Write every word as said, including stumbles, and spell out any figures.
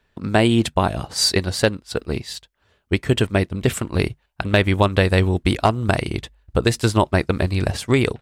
made by us, in a sense at least. We could have made them differently, and maybe one day they will be unmade, but this does not make them any less real.